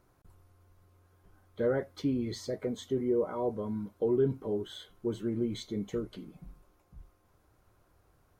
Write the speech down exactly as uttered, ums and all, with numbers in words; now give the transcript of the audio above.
Direct-T's second studio album, "Olympos", was released in Turkey.